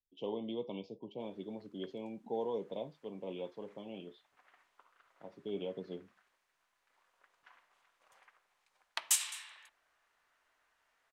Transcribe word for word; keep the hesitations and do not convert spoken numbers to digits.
El show en vivo también se escuchan así como si tuviesen un coro detrás, pero en realidad solo están ellos. Así que diría que sí.